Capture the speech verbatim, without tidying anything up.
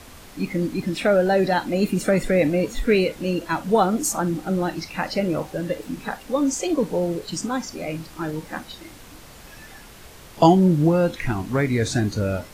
You can you can throw a load at me. If you throw three at me, three at me at once, I'm unlikely to catch any of them. But if you catch one single ball, which is nicely aimed, I will catch it. On word count, Radio Centre